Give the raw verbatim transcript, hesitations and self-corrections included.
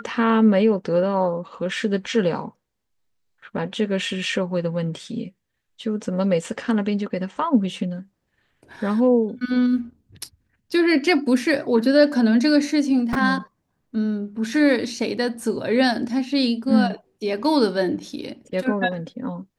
他没有得到合适的治疗，是吧？这个是社会的问题，就怎么每次看了病就给他放回去呢？然后，嗯，就是这不是，我觉得可能这个事情嗯它，嗯，不是谁的责任，它是一嗯，个结构的问题。结构的问题啊，